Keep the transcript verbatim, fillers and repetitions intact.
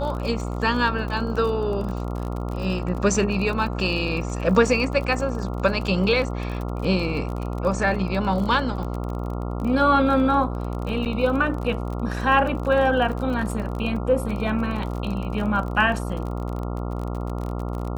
están hablando eh, pues el idioma que es, pues en este caso se supone que inglés, eh, o sea, el idioma humano. No, no, no. El idioma que Harry puede hablar con la serpiente se llama el idioma Parcel.